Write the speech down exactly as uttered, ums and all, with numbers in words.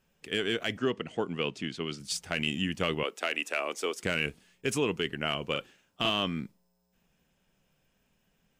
I grew up in Hortonville too, so it was just tiny. You talk about tiny town, so it's kind of it's a little bigger now, but um,